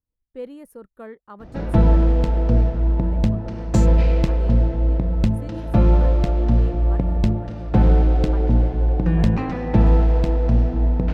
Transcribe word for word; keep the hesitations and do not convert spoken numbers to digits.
பெரிய சொற்கள் அவற்றின்